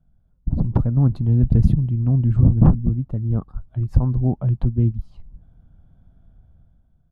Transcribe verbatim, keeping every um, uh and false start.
Son prénom est une adaptation du nom du joueur de football italien Alessandro Altobelli.